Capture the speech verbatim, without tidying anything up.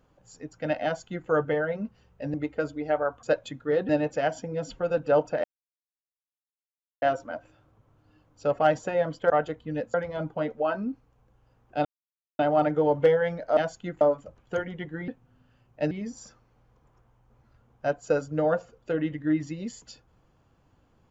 It's, it's going to ask you for a bearing, and then because we have our set to grid, then it's asking us for the delta azimuth. So if I say I'm starting project unit starting on point one, and I want to go a bearing ask you of thirty degrees, and these, that says north thirty degrees east.